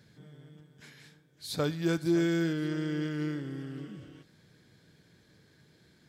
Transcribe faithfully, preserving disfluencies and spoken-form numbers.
سيدي